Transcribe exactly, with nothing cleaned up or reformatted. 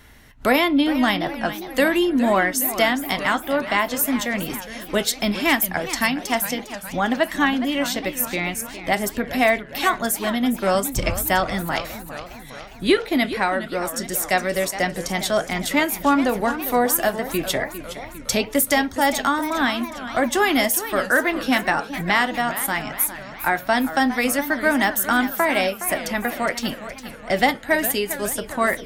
Brand new lineup of thirty more STEM and outdoor badges and journeys, which enhance our time-tested, one-of-a-kind leadership experience that has prepared countless women and girls to excel in life. You can empower girls to discover their STEM potential and transform the workforce of the future. Take the STEM Pledge online or join us for Urban Campout, Mad About Science, our fun fundraiser for grown-ups on Friday, September fourteenth. Event proceeds will support